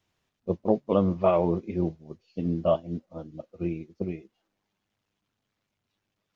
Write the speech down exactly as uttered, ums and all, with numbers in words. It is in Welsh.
Y broblem fawr yw fod Llundain yn rhy ddrud.